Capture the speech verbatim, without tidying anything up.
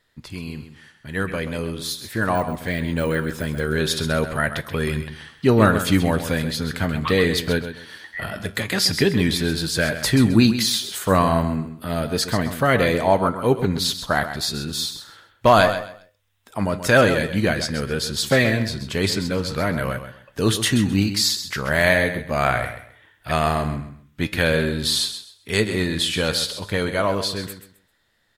team. I mean, everybody knows, if you're an Auburn fan, you know everything there is to know practically, and you'll learn a few more things in the coming days. But uh, the, I guess the good news is is that two weeks from uh, this coming Friday, Auburn opens practices. But I'm going to tell you, you guys know this as fans, and Jason knows that I know it. Those two weeks drag by um, because it is just, okay, we got all this information.